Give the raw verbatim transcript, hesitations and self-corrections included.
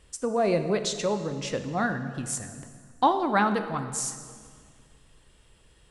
It's the way in which children should learn, he said, all around at once.